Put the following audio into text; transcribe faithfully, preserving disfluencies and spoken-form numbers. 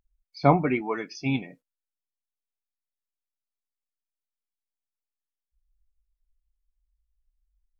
Somebody would have seen it.